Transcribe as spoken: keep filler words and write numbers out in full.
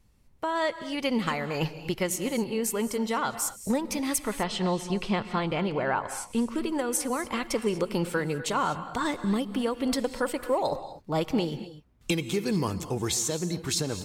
But you didn't hire me because you didn't use LinkedIn Jobs. LinkedIn has professionals you can't find anywhere else, including those who aren't actively looking for a new job, but might be open to the perfect role, like me. In a given month, over seventy percent of